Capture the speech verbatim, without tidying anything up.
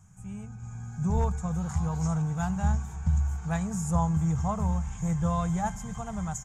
دور تا دور خیابونا رو میبندن و این زامبی ها رو هدایت میکنن به مسئله